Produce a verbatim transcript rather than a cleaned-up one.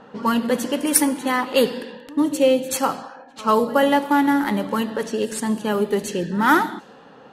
Point પછી કેટલી સંખ્યા? એક. શું છે? છ. છ ઉપર લખવાના અને પોઈન્ટ પછી એક સંખ્યા હોય તો છેદમાં